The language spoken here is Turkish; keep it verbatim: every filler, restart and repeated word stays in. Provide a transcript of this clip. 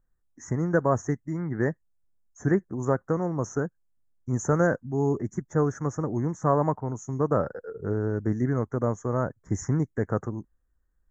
senin de bahsettiğin gibi sürekli uzaktan olması insanı bu ekip çalışmasına uyum sağlama konusunda da e, belli bir noktadan sonra kesinlikle katıl